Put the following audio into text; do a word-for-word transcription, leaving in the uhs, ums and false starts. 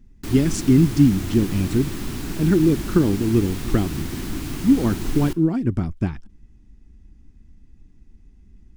"Yes, indeed," Jill answered, and her lip curled a little proudly. "You are quite right about that."